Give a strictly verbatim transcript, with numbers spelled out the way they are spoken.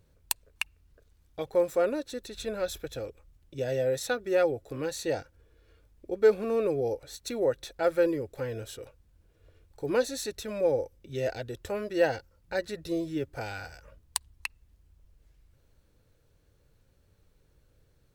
Okomfo Anokye Teaching Hospital yɛ ayaresabea wɔ Kumasi a wobɛhunu no wɔ Stewart Avenue kwan no so. Kumasi City Mall yɛ adetombea a agye din yie paa.